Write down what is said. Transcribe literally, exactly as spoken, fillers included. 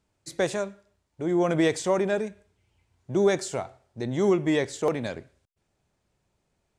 special? Do you want to be extraordinary? Do extra, then you will be extraordinary.